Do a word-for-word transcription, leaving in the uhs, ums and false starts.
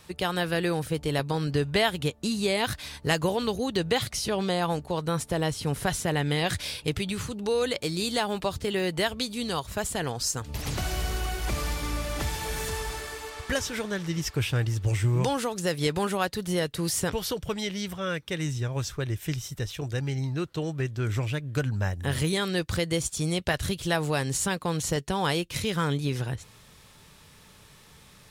Le carnavaleux ont fêté la bande de Bergues hier. La grande roue de Berck-sur-Mer en cours d'installation face à la mer. Et puis du football, Lille a remporté le derby du Nord face à Lens. Place au journal d'Élise Cochin. Élise, bonjour. Bonjour Xavier, bonjour à toutes et à tous. Pour son premier livre, un Calaisien reçoit les félicitations d'Amélie Nothomb et de Jean-Jacques Goldman. Rien ne prédestinait Patrick Lavoine, cinquante-sept ans, à écrire un livre.